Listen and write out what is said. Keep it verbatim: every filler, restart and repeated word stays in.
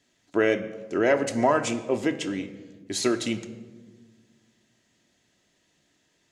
Fred, their average margin of victory is thirteen